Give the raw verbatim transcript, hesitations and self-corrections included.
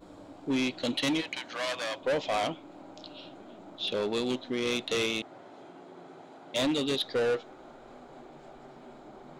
we continue to draw the profile. So we will create a end of this curve